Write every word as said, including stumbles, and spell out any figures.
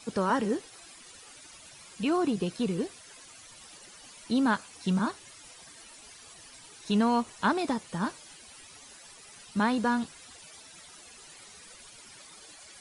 ことある？料理できる？今、暇？昨日、雨だった？毎晩。